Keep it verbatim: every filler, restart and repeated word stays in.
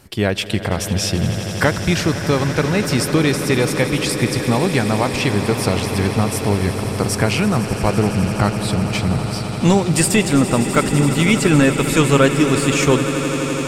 Какие очки красно-синие. Как пишут в интернете, история стереоскопической технологии, она вообще ведется аж с девятнадцатого века. Вот расскажи нам поподробнее, как все начиналось. Ну, действительно, там, как ни удивительно, это все зародилось еще